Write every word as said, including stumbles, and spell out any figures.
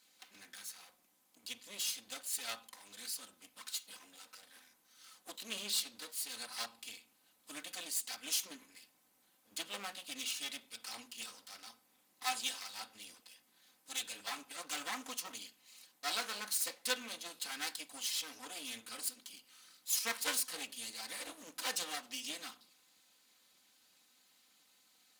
नड्डा साहब, जितनी शिद्दत से आप कांग्रेस और विपक्ष पे हमला कर रहे हैं, उतनी ही शिद्दत से अगर आपके पॉलिटिकल एस्टैब्लिशमेंट ने डिप्लोमेटिक इनिशिएटिव पे काम किया होता ना, आज ये हालात नहीं होते। पूरे गलवान पे, और गलवान को छोड़िए, अलग अलग सेक्टर में जो चाइना की कोशिशें हो रही हैं इनकर्सन की, स्ट्रक्चर्स खड़े किए जा रहे हैं, उनका जवाब दीजिए ना।